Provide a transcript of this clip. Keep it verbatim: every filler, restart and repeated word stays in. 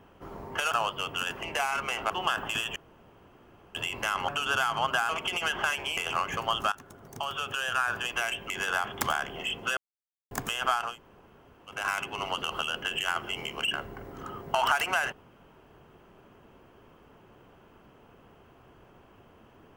چرا توجه دارید در محور تو مسیر در حدود روان در که نیمه سنگی تهران شمال و آزادراه قزوین دشت میره رفت و برگشت. محورهای هر گونه مداخلات جوی می باشند. آخرین وضعیت